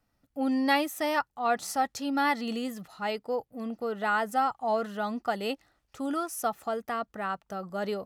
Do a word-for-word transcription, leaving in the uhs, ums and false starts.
उन्नाइस सय अठसट्ठीमा रिलिज भएको उनको राजा और रङ्कले ठुलो सफलता प्राप्त गऱ्यो।